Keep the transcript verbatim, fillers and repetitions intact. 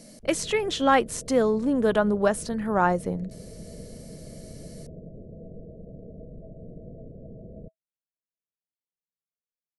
A strange light still lingered on the western horizon.